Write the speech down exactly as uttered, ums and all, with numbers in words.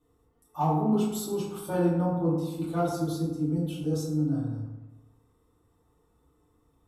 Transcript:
Algumas pessoas preferem não quantificar seus sentimentos dessa maneira.